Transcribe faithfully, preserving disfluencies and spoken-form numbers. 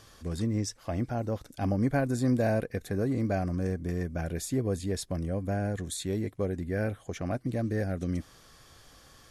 بازی نیز خواهیم پرداخت، اما میپردازیم در ابتدای این برنامه به بررسی بازی اسپانیا و روسیه. یک بار دیگر خوش آمد میگم به هر دومی.